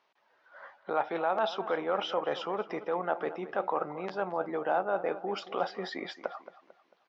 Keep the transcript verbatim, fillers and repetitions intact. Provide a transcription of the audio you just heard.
La filada superior sobresurt i té una petita cornisa motllurada de gust classicista.